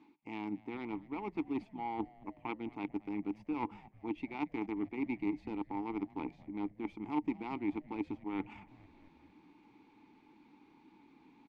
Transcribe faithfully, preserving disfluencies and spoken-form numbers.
And they're in a relatively small apartment type of thing, but still, when she got there, there were baby gates set up all over the place. You know, there's some healthy boundaries of places where